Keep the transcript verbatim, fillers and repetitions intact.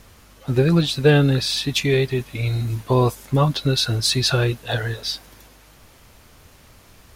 The village then is situated in both mountainous and seaside areas.